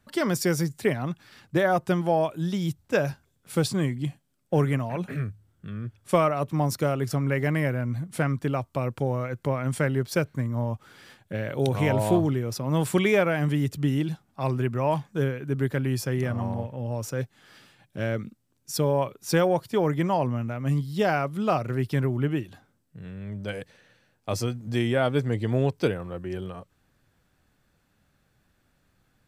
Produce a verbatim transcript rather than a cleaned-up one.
Okay, med C sextiotre det är att den var lite för snygg original mm. för att man ska liksom lägga ner en femtio lappar på, ett, på en fälguppsättning och, eh, och ja. helfolie och så. Och folera en vit bil, aldrig bra. Det, det brukar lysa igenom ja. och, och ha sig. Eh, så, så jag åkte i original med den där, men jävlar vilken rolig bil. Mm, det, alltså det är jävligt mycket motor i de där bilarna.